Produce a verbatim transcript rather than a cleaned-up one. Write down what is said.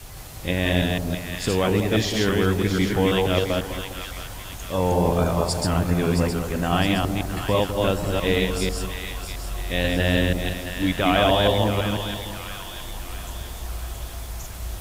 And so I think this year we're going to be boiling up, oh, I lost count, I think it was like nine, twelve plus eggs, and then we die all of them.